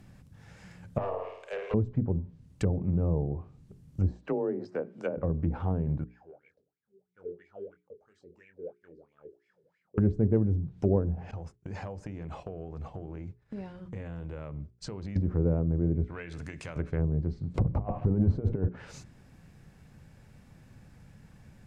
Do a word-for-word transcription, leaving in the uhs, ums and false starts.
Uh, and most people don't know the stories that, that are behind. Or just think they were just born health, healthy and whole and holy. Yeah. And um, so it was easy for them. Maybe they just raised with a good Catholic family, just a religious sister.